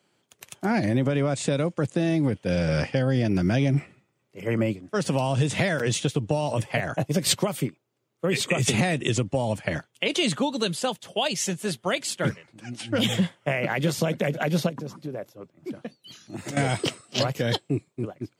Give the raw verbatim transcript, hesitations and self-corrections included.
Hi, anybody watch that Oprah thing with the Harry and the Meghan? The Harry Meghan. First of all, his hair is just a ball of hair. He's like scruffy. Very scruffy. His head is a ball of hair. A J's Googled himself twice since this break started. That's right. Hey, I just like I, I just like to do that. So, so. Uh, okay. Relax.